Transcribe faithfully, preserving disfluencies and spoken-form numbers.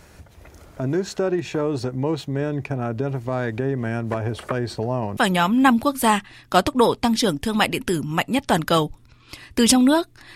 A new study shows that most men can identify a gay man by his face alone. Vào nhóm năm quốc gia có tốc độ tăng trưởng thương mại điện tử mạnh nhất toàn cầu. Từ trong nước,